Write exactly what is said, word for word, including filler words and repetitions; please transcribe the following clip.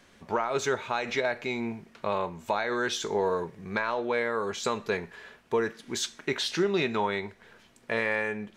browser hijacking um, virus or malware or something, but it was extremely annoying, and